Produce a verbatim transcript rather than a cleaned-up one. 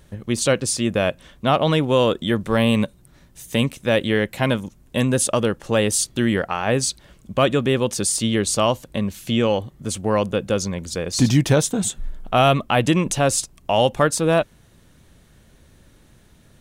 We start to see that not only will your brain think that you're kind of in this other place through your eyes, but you'll be able to see yourself and feel this world that doesn't exist. Did you test this? Um, I didn't test all parts of that.